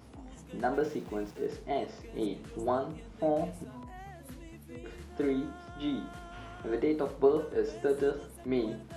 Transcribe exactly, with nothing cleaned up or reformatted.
Number sequence is S eight one four three G and the date of birth is thirtieth May